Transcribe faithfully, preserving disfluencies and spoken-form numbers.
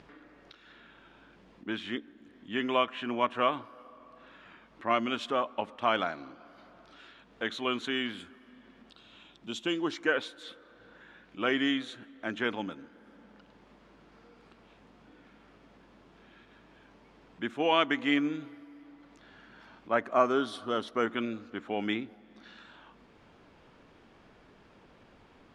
Miz Yingluck Shinawatra, Prime Minister of Thailand. Excellencies, distinguished guests, ladies and gentlemen. Before I begin, like others who have spoken before me,